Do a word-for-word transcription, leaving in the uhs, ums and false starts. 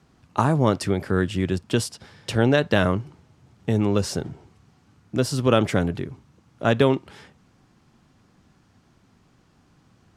I want to encourage you to just turn that down and listen. This is what I'm trying to do. I don't...